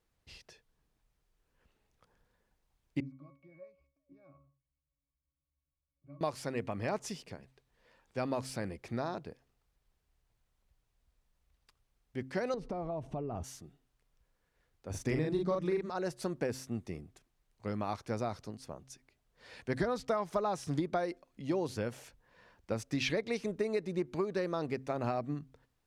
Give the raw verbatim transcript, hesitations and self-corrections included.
nicht. Ist Gott gerecht? Ja. Wir haben auch seine Barmherzigkeit. Wir haben auch seine Gnade. Wir können uns darauf verlassen, dass denen, die Gott lieben, alles zum Besten dient. Römer acht, Vers achtundzwanzig. Wir können uns darauf verlassen, wie bei Josef, dass die schrecklichen Dinge, die die Brüder ihm angetan haben,